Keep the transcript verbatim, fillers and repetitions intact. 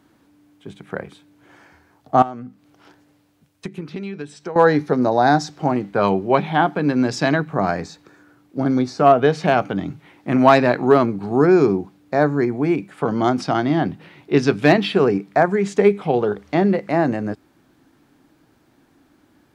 just a phrase. Um, to continue the story from the last point, though, what happened in this enterprise when we saw this happening and why that room grew every week for months on end is eventually every stakeholder end to end in the